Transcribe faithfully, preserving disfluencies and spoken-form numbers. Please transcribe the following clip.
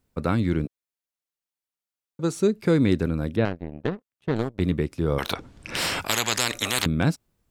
yüründü. Arabası köy meydanına geldiğinde Çelo beni bekliyordu. Arabadan iner inmez